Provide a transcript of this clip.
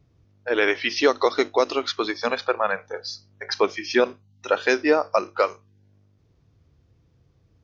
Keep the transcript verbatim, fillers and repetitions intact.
El edificio acoge cuatro exposiciones permanentes: Exposición Tragedia Alcalá.